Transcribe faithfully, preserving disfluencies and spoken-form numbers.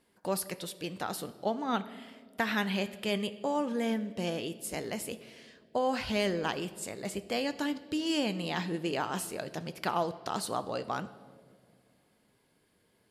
kosketuspintaa sun omaan tähän hetkeen, niin oo lempeä itsellesi. Oo hellä itsellesi. Tee jotain pieniä hyviä asioita, mitkä auttaa sua voimaan